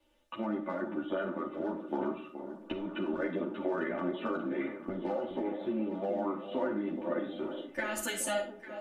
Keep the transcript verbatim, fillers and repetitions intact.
twenty-five percent of its workforce due to regulatory uncertainty. We've also seen lower soybean prices. Grassley said.